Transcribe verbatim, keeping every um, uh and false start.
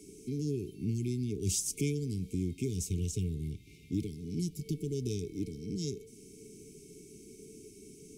無理に押し付けようなんていう気はさらさらない。いろんなところでいろんな